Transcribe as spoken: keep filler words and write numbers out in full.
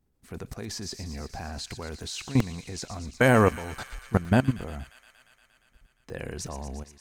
For the places in your past where the screaming is unbearable, remember, there's always